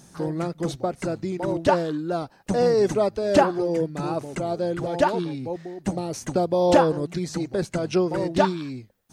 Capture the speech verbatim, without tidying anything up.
con l'acqua sparsa di Nutella. Ehi fratello, ma fratello a chi? Ma sta buono, ti si pesta giovedì.